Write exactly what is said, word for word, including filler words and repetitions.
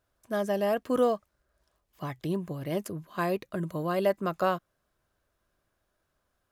नाजाल्यार पुरो. फाटीं बरेच वायट अणभव आयल्यात म्हाका.